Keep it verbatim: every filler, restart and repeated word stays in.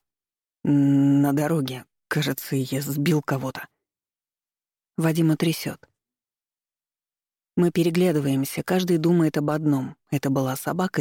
«На дороге. Кажется, я сбил кого-то». Вадима трясет. Мы переглядываемся, каждый думает об одном. Это была собака